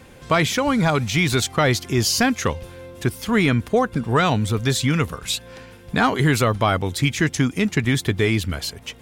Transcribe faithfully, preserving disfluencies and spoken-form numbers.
by showing how Jesus Christ is central to three important realms of this universe. Now here's our Bible teacher to introduce today's message.